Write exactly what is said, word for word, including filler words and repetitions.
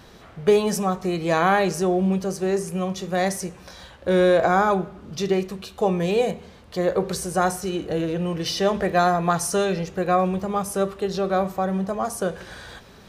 bens materiais ou muitas vezes não tivesse uh, ah, o direito que comer, que eu precisasse ir no lixão pegar maçã, a gente pegava muita maçã porque eles jogavam fora muita maçã.